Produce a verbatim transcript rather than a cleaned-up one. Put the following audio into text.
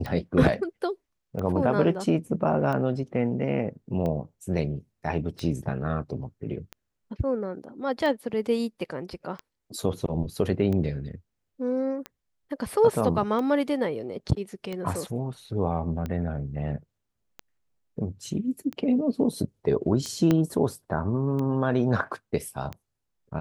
ないぐらい。本当？なんかもうダブルチーズバーガーの時点でもうすでにだいぶチーズだなと思ってるよ。あ、そうなんだ。まあじゃあそれでいいって感じか。そうそう、もうそれでいいんだよね。うーん。なんかソースとかもあんまり出ないよね、チーズ系のソース。あ、ソースはあんま出ないね。でもチーズ系のソースって美味しいソースってあんまりなくてさ、あ